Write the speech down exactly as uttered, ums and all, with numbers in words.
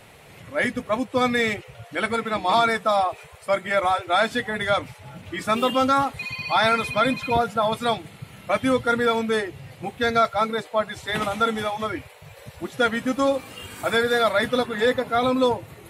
రైతు ప్రభుత్వాన్ని నెలకొల్పిన మహానేత స్వర్గీయ రాజశేఖర రెడ్డి గారు. ఈ సందర్భంగా ఆయనను స్మరించుకోవాల్సిన అవసరం ప్రతి ఒక్కరి మీద ఉంది. ముఖ్యంగా కాంగ్రెస్ పార్టీ శ్రేణులందరి మీద ఉన్నది. ఉచిత విద్యుత్, అదేవిధంగా రైతులకు ఏకకాలంలో